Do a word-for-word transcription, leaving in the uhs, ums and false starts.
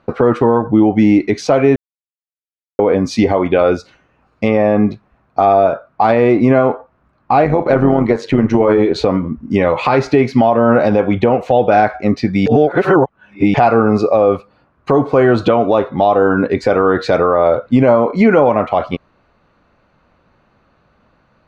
the Pro Tour. We will be excited to go and see how he does. And uh, I, you know, I hope everyone gets to enjoy some, you know, high stakes Modern, and that we don't fall back into the, the patterns of pro players don't like Modern, et cetera, et cetera. You know, you know what I'm talking about.